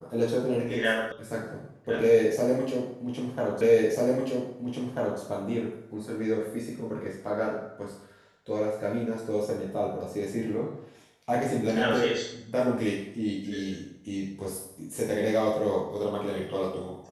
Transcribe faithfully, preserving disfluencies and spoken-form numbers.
El hecho de tener que... Claro. Exacto. Porque claro. sale mucho, mucho más caro. Sale mucho, mucho más caro expandir un servidor físico porque es pagar pues, todas las cabinas, todo ese metal, por así decirlo. Hay que simplemente claro, sí, dar un clic y, y, y pues se te agrega otro, otra máquina virtual a tu,